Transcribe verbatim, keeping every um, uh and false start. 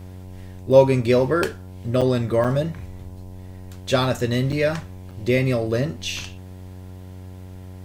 Logan Gilbert, Nolan Gorman, Jonathan India, Daniel Lynch,